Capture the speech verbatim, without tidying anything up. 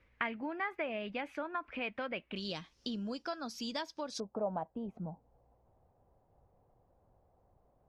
Algunas de ellas son objeto de cría y muy conocidas por su cromatismo.